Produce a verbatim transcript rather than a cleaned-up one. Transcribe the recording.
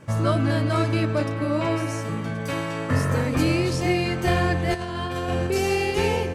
словно ноги подкосит, стоишь и тогда.